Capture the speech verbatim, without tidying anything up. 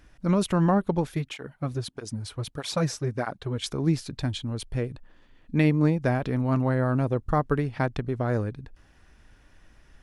The most remarkable feature of this business was precisely that to which the least attention was paid, namely that in one way or another property had to be violated.